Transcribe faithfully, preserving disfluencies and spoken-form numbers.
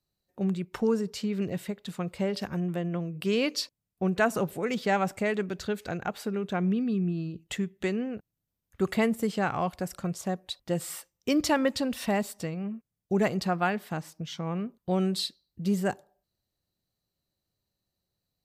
um die positiven Effekte von Kälteanwendung geht. Und das, obwohl ich ja, was Kälte betrifft, ein absoluter Mimimi-Typ bin. Du kennst sicher auch das Konzept des Intermittent Fasting oder Intervallfasten schon. Und diese